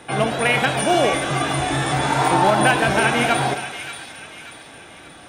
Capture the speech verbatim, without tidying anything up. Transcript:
ลงเปลทั้งคู่อุบลราชธานีครับ